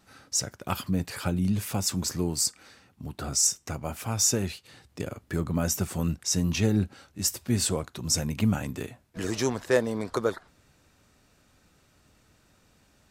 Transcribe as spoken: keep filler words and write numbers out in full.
sagt Ahmed Khalil fassungslos. Mutas Tabafasech, der Bürgermeister von Senjel, ist besorgt um seine Gemeinde.